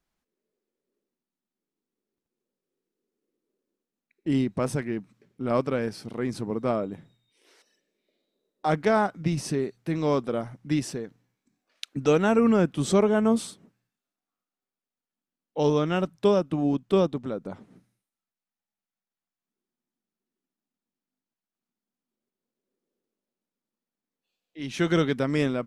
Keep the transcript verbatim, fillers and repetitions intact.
Y pasa que la otra es re insoportable. Acá dice, tengo otra, dice, donar uno de tus órganos o donar toda tu, toda tu plata. Y yo creo que también la,